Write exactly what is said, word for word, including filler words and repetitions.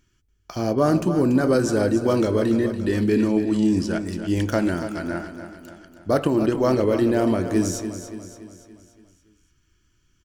Abantu bonna bazaalibwa nga balina eddembe n'obuyinza ebyenkanankana. Batondebwa nga balina amagezi.